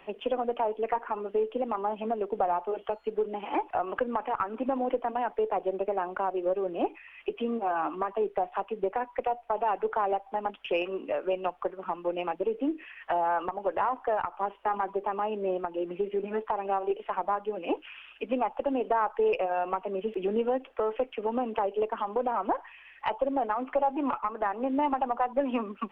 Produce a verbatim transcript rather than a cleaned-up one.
මෙච්චර හොඳ ටයිටල් එකක් හම්බ වෙයි කියලා මම එහෙම ලොකු බලාපොරොත්තුවක් තිබුණේ නැහැ. මොකද මට අන්තිම මොහොතේ තමයි අපේ පැජන්ට් එක ලංකාවේ ඉවර වුණේ. ඉතින් මට සති දෙකකටත් වඩා අඩු කාලයක් තමයි මට ට්‍රේන් වෙන්න ඔක්කොටම හම්බුනේ මදර. ඉතින් මම ගොඩාක් අපහසුතා මැද තමයි මේ මගේ මිසිස් යුනිවර්ස් තරඟාවලියට සහභාගී වුණේ. ඉතින් ඇත්තටම එදා අපේ මට Mrs universe perfect woman title එක හම්බුනාම ඇත්තටම අනවුන්ස් කරද්දී මම දන්නේ නැහැ මට මොකක්ද